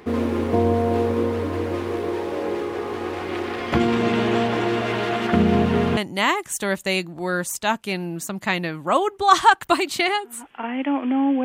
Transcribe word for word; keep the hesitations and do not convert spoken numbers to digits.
Next, or if they were stuck in some kind of roadblock by chance? I don't know